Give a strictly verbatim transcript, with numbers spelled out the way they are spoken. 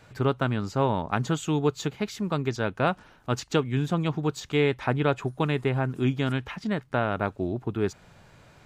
들었다면서 안철수 후보 측 핵심 관계자가 직접 윤석열 후보 측의 단일화 조건에 대한 의견을 타진했다라고 보도했습니다.